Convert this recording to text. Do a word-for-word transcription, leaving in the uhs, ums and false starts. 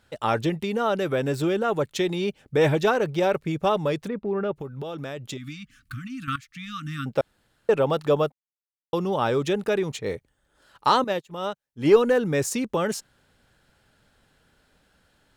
Argentina અને Venezuela વચ્ચેની બે હજાર અગિયાર ફિફા મૈત્રીપૂર્ણ ફૂટબોલ મેચ જેવી ઘણી રાષ્ટ્રીય અને આંતરરાષ્ટ્રીય રમતગમત સ્પર્ધાઓનું આયોજન કર્યું છે. આ મેચમાં લિયોનેલ મેસ્સી પણ